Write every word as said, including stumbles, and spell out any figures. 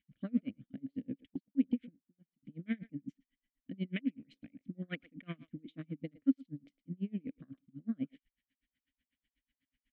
clothing I observed was quite different from that of the Americans, and in many respects more like the garb to which I had been accustomed in the earlier part of my life.